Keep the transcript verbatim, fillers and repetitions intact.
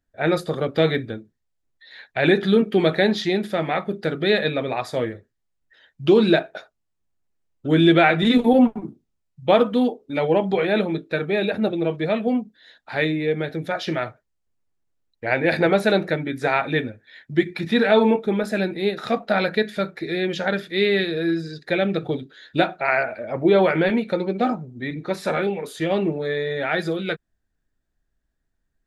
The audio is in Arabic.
انا استغربتها جدا. قالت له انتوا ما كانش ينفع معاكم التربيه الا بالعصايه، دول لا. واللي بعديهم برضو لو ربوا عيالهم التربيه اللي احنا بنربيها لهم، هي ما تنفعش معاهم. يعني احنا مثلا كان بيتزعق لنا بالكتير قوي، ممكن مثلا ايه خبط على كتفك، إيه مش عارف ايه الكلام ده كله. لا، ع- ابويا وعمامي كانوا بينضربوا، بينكسر عليهم عصيان، وعايز اقول لك